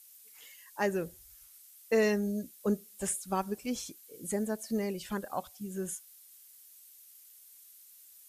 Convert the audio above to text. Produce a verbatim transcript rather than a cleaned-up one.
Also, ähm, und das war wirklich sensationell. Ich fand auch dieses